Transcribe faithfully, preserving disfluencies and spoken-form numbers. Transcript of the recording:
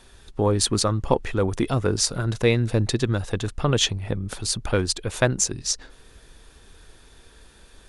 Boys was unpopular with the others, and they invented a method of punishing him for supposed offences.